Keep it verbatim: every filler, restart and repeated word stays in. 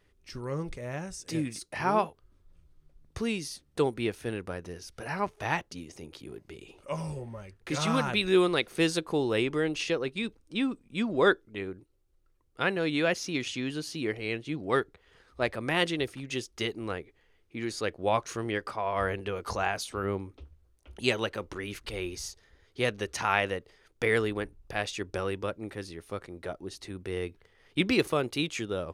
drunk ass. Dude, how... Please don't be offended by this, but how fat do you think you would be? Oh, my God. Because you wouldn't be doing, like, physical labor and shit. Like, you, you, you work, dude. I know you. I see your shoes. I see your hands. You work. Like, imagine if you just didn't, like, you just, like, walked from your car into a classroom. You had, like, a briefcase. You had the tie that barely went past your belly button because your fucking gut was too big. You'd be a fun teacher, though.